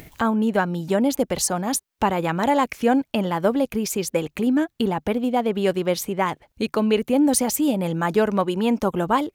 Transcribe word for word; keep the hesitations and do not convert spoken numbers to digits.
ha unido a millones de personas para llamar a la acción en la doble crisis del clima y la pérdida de biodiversidad, y convirtiéndose así en el mayor movimiento global